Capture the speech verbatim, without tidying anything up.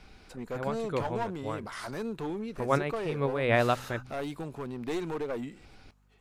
그러니까 그 경험이 많은 도움이 됐을 거예요. When I came away, I left my 아, 이공구오님 내일 모레가 유,